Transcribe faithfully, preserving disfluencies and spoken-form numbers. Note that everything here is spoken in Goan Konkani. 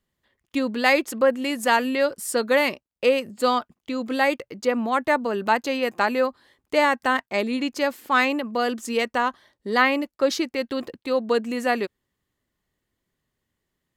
ट्यूबलाइट्स बदली जाल्ल्यो सगळें ए जों ट्यूबलाइट जे मोट्या बल्बाचे येताल्यो ते आतां एलइडीचे फायन बल्बस येता लायन कशी तेतूंत त्यो बदली जाल्यो